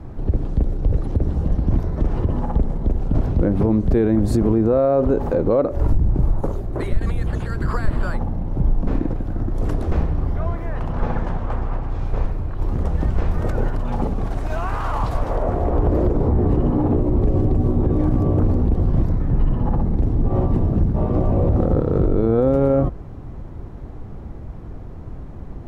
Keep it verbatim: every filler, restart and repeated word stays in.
Bem, vou meter a invisibilidade agora.